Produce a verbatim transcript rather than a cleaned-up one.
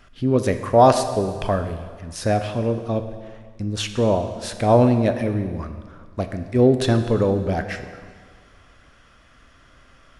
He was across the party and sat huddled up in the straw, scowling at everyone like an ill-tempered old bachelor.